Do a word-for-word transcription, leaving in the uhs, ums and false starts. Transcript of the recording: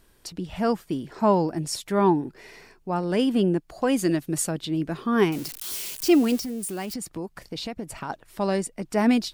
to be healthy, whole and strong, while leaving the poison of misogyny behind. Tim Winton's latest book, The Shepherd's Hut, follows a damaged